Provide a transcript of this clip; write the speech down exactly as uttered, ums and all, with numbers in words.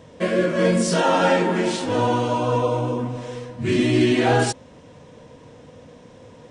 Heaven's Irish love, be a